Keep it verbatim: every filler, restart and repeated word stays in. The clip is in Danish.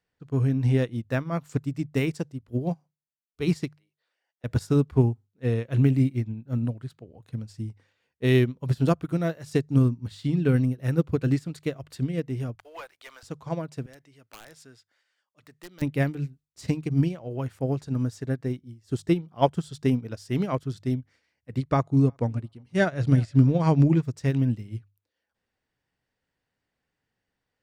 på hende her i Danmark, fordi de data, de bruger, basically, er baseret på øh, almindelig en, en nordisk borger, kan man sige. Øhm, og hvis man så begynder at sætte noget machine learning eller andet på, der ligesom skal optimere det her og bruge af det, jamen så kommer det til at være de her biases. Og det er det, man gerne vil tænke mere over i forhold til, når man sætter det i system, autosystem eller semi-autosystem, at de ikke bare går ud og bunker det igennem. Her, altså man kan sige, min mor har mulighed for at tale med en læge.